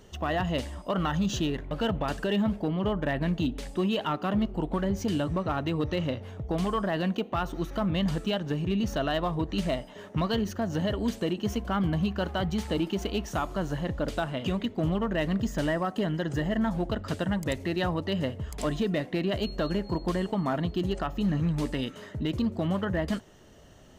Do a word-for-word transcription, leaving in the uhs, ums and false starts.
पाया है और ना ही शेर। अगर बात करें हम कोमोडो ड्रैगन की तो ये आकार में क्रोकोडाइल से लगभग आधे होते हैं। कोमोडो ड्रैगन के पास उसका मेन हथियार जहरीली सलाइवा होती है, मगर इसका जहर उस तरीके से काम नहीं करता जिस तरीके से एक सांप का जहर करता है, क्योंकि कोमोडो ड्रैगन की सलाइवा के अंदर जहर न होकर खतरनाक बैक्टीरिया होते हैं और ये बैक्टीरिया एक तगड़े क्रोकोडाइल को मारने के लिए काफी नहीं होते। लेकिन कोमोडो ड्रैगन